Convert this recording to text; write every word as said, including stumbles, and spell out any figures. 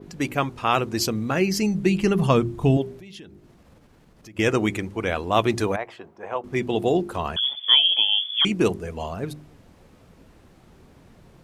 to become part of this amazing beacon of hope called Vision. Together we can put our love into action to help people of all kinds rebuild their lives